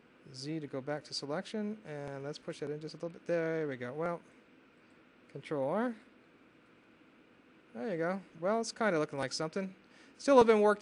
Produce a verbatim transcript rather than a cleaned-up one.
Z to go back to selection, and let's push that in just a little bit. There we go. Well, Control R. There you go. Well, it's kind of looking like something. Still a little bit work